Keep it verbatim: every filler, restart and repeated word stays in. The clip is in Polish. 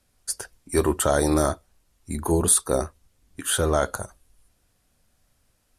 I ruczajna, i górska, i wszelaka.